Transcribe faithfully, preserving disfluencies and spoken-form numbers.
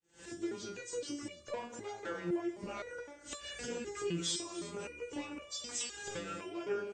There's a difference between dark matter and white matter. And between the sun and the planets. And then a letter